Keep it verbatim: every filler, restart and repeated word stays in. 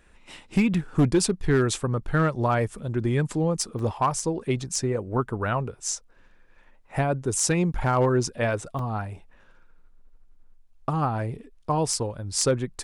He who disappears from apparent life under the influence of the hostile agency at work around us had the same powers as I. I also am subject